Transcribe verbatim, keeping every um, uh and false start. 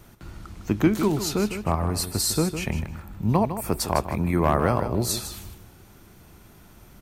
The Google search bar is for searching, not for typing U R Ls.